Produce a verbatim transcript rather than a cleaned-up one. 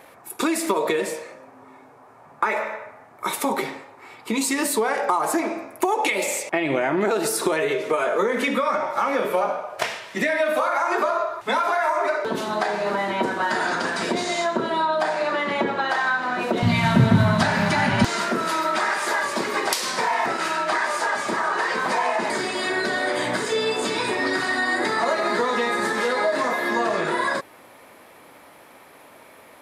Please focus. I, I focus. Can you see the sweat? Oh, it's like, focus! Anyway, I'm really sweaty, but we're gonna keep going. I don't give a fuck. You think I give a fuck? I don't give a fuck. Man, I don't give a fuck.